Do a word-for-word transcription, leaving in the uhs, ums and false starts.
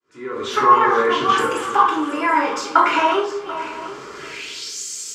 Do you have a strong relationship? It's fucking marriage, okay?